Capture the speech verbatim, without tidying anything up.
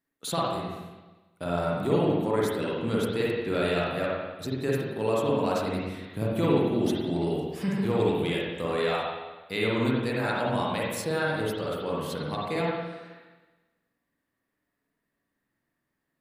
Saatiin. Joulukoristelut myös tehtyä ja, ja sitten tietysti kun ollaan suomalaisia, niin kyllähän joulukuusi kuuluu joulunviettoon ja ei ollut nyt enää omaa metsää, josta olisi voinut sen hakea.